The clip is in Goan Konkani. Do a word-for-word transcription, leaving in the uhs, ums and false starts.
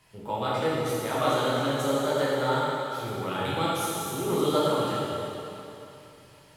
हुकोमांतल्या नुस्त्या बाजारांतल्यान चलतां तेन्ना हिंवळ आनी मात सुसूय नजो जाता म्हज्यान.